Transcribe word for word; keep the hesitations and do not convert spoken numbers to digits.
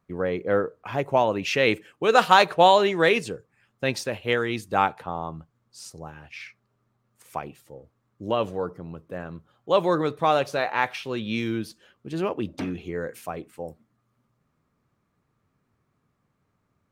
rate or high quality shave with a high quality razor. Thanks to harrys.com slash Fightful. Love working with them. Love working with products I actually use, which is what we do here at Fightful.